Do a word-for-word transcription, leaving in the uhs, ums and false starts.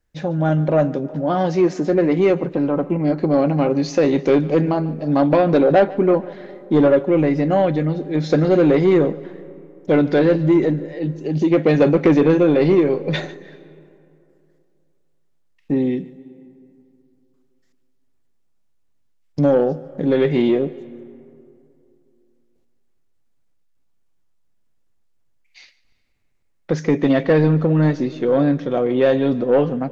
hecho un man random, como, ah, sí, usted es el elegido porque el oráculo me dijo que me va a enamorar de usted. Y entonces el man, el man va donde el oráculo y el oráculo le dice, no, yo no, usted no es el elegido. Pero entonces él, di- él, él- él sigue pensando que sí eres el elegido. Sí, no, el elegido. Pues que tenía que hacer como una decisión entre la vida de ellos dos, una